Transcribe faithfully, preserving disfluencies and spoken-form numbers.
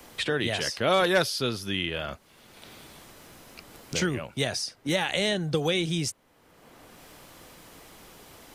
Dexterity yes. check. Oh, yes, says the... Uh, True, yes. Yeah, and the way he's